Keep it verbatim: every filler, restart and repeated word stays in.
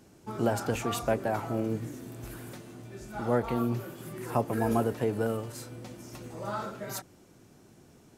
Less disrespect at home, working, helping my mother pay bills.